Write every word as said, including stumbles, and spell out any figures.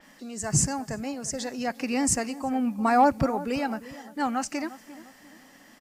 Também, ou seja, e a criança ali como um maior problema. Não, nós queremos